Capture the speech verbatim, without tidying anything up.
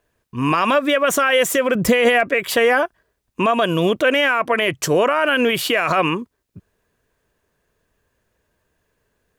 मम व्यवसायस्य वृद्धेः अपेक्षया मम नूतने आपणे चोरान् अन्विष्य अहं